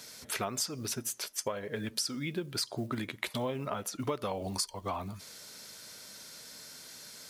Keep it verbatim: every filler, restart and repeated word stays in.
Pflanze besitzt zwei ellipsoide bis kugelige Knollen als Überdauerungsorgane.